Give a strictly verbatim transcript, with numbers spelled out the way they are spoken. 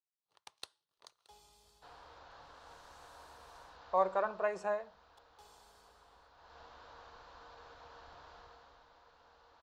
और current price है